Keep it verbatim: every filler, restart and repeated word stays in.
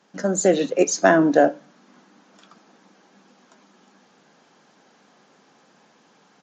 considered its founder.